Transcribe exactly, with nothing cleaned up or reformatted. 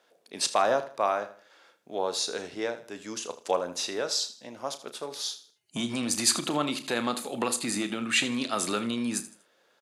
inspired by was uh, here the use of volunteers in hospitals. Jedním z diskutovaných témat v oblasti zjednodušení a zlevnění